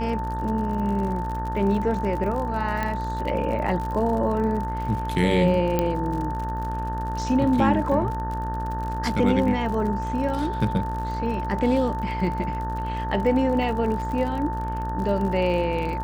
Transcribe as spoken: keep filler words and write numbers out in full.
mmm, teñidos de drogas, eh, alcohol. Okay. Eh, sin okay, embargo, okay. ha tenido una evolución. sí, ha tenido, ha tenido una evolución donde